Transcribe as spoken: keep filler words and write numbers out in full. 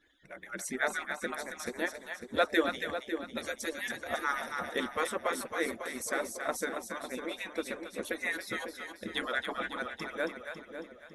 La universidad se nos enseña la teoría, nos enseña el paso a paso de quizás hacer los procedimientos, ciertos procedimientos, llevar a cabo alguna actividad.